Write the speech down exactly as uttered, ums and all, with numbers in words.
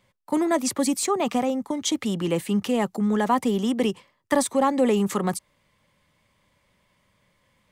con una disposizione che era inconcepibile finché accumulavate i libri trascurando le informazioni.